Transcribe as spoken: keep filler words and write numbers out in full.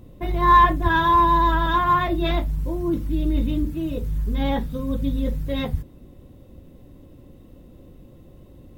Глядає, усім жінки несуть їсти.